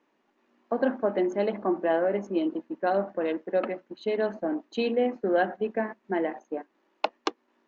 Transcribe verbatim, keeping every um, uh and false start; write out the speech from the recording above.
Otros potenciales compradores identificados por el propio astillero son Chile, Sudáfrica, Malasia.